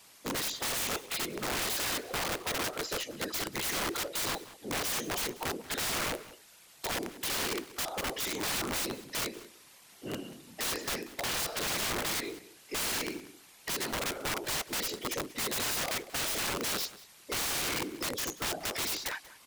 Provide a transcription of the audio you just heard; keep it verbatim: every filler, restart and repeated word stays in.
en su planta física.